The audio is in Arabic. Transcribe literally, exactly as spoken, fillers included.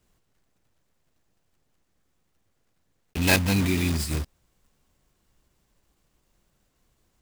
لا ده انجليزي.